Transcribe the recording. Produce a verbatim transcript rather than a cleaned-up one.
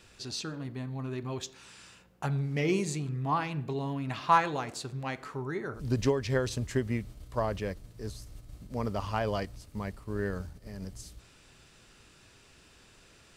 This has certainly been one of the most amazing, mind-blowing highlights of my career. The George Harrison Tribute Project is one of the highlights of my career, and it's